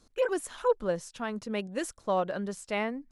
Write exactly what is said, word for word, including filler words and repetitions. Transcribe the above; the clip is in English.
It was hopeless trying to make this Claude understand.